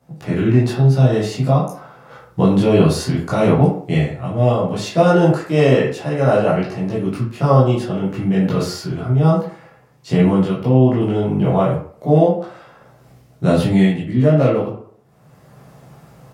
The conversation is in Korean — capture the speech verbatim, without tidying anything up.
베를린 천사의 시가 먼저였을까요? 예, 아마 뭐 시간은 크게 차이가 나지 않을 텐데 그 두 편이 저는 빔 벤더스 하면 제일 먼저 떠오르는 영화였고 나중에 이제 밀리언 달러